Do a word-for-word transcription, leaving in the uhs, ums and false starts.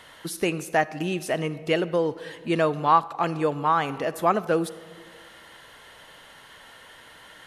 those things that leaves an indelible, you know, mark on your mind. It's one of those